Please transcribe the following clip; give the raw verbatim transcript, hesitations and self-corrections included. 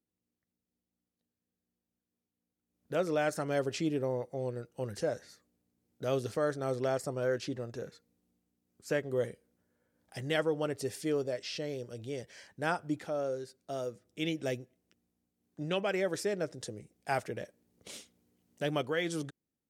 That was the last time I ever cheated on, on, on a test. That was the first and that was the last time I ever cheated on a test. Second grade. I never wanted to feel that shame again. Not because of any, like, nobody ever said nothing to me after that. Like, my grades was good.